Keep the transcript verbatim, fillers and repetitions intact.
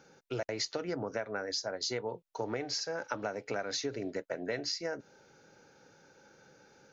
La història moderna de Sarajevo comença amb la declaració d'independència.